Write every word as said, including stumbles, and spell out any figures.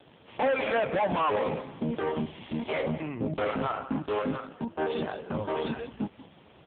Oye, pomalo. Shalom.